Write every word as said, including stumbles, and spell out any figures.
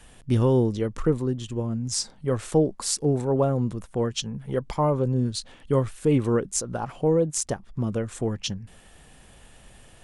Behold, your privileged ones, your folks overwhelmed with fortune, your parvenus, your favourites of that horrid stepmother Fortune.